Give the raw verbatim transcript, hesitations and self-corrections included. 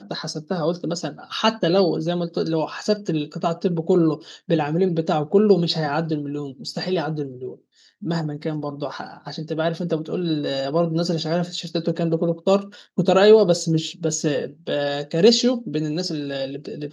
حسبتها قلت مثلا حتى لو زي ما قلت لو حسبت القطاع الطبي كله بالعاملين بتاعه كله مش هيعدي المليون، مستحيل يعدي المليون مهما كان برضه. عشان تبقى عارف انت بتقول برضه الناس اللي شغاله في الشركات والكلام ده كله كتار كتار ايوه، بس مش بس كريشيو بين الناس اللي